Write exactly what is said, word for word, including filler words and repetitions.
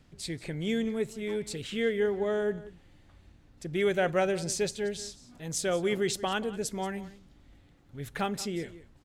to commune with you, to hear your word, to be with our brothers and sisters. And so we've responded this morning. We've come to you.